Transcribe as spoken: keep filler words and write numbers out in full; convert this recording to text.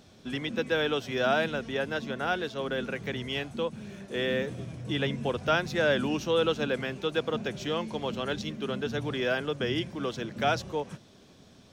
Límites de velocidad en las vías nacionales, sobre el requerimiento eh, y la importancia del uso de los elementos de protección como son el cinturón de seguridad en los vehículos, el casco.